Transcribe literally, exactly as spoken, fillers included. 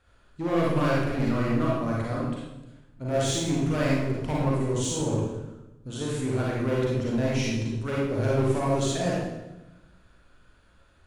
You are of my opinion, are you not, my Count? And I see you playing with the pommel of your sword, as if you had a great inclination to break the Holy Father's head.